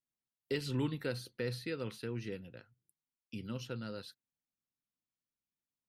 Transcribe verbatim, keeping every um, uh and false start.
És l'única espècie del seu gènere, i no se n'ha descrit.